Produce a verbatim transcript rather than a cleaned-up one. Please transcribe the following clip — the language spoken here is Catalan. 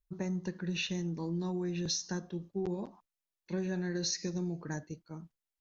empenta creixent del nou eix statu quo: regeneració democràtica.